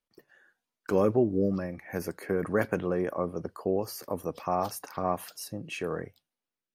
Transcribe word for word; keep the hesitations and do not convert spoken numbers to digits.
Global warming has occurred rapidly over the course of the past half-century.